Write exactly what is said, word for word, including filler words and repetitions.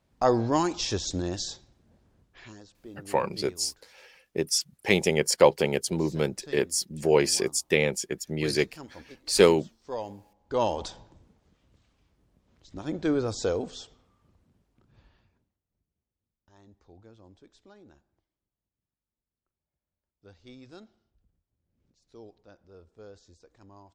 A righteousness has been art forms. Revealed. It's it's painting, it's sculpting, it's movement, it's voice, it's dance, it's music. It so from God. It's nothing to do with ourselves. And Paul goes on to explain that. The heathen, it's thought that the verses that come after